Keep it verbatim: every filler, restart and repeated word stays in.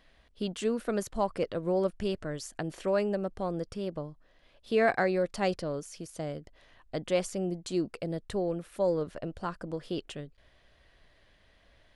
He drew from his pocket a roll of papers, and throwing them upon the table, "Here are your titles," he said, addressing the Duke in a tone full of implacable hatred.